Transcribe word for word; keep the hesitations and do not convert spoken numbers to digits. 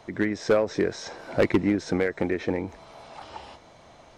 degrees Celsius. I could use some air conditioning.